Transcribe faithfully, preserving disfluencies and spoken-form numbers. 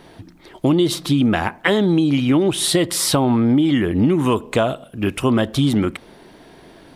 On estime à un million sept cent mille nouveaux cas de traumatisme.